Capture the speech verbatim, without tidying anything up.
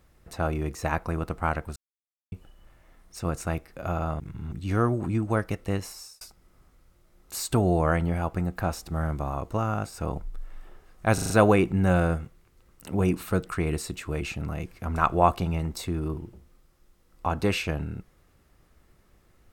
tell you exactly what the product was. So it's like, um, you're, you work at this store and you're helping a customer and blah, blah, blah. So as I wait in the, wait for the creative situation, like I'm not walking into audition